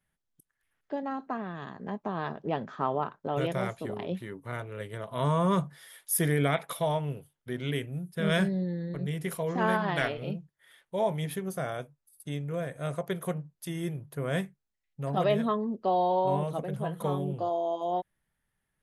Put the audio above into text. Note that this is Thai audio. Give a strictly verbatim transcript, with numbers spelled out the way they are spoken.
ก็หน้าตาหน้าตาอย่างเขาอะเราเรียกหน้าตาผิวว่าสวยผิวพรรณอะไรเงี้ยเหรออ๋อสิริรัตน์คองหลินหลินใช่ไหมอืมอืมคนนี้ที่เขาใช่เล่นหนังโอ้มีชื่อภาษาจีนด้วยเออเขาเป็นคนจีนถูกไหมน้องเขาคนเนี้ยเป็นฮ่องกอ๋องเขาเขาเป็นคนเป็นฮ่องกงฮ่องกง